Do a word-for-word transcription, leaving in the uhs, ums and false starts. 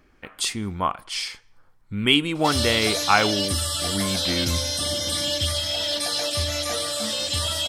too much. Maybe one day I will redo